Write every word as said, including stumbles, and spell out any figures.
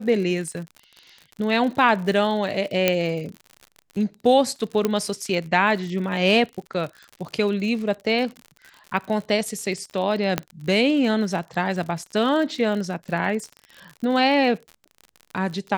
beleza. Não é um padrão é, é, imposto por uma sociedade de uma época, porque o livro até acontece essa história bem anos atrás, há bastante anos atrás. Não é a ditadura